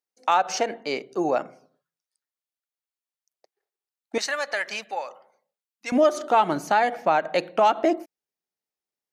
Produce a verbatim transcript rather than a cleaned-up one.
Option A, Uva. Question number thirty-four. The most common site for ectopic